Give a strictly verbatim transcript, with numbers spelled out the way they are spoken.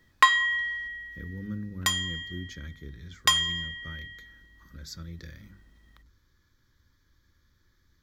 A woman wearing a blue jacket is riding a bike on a sunny day.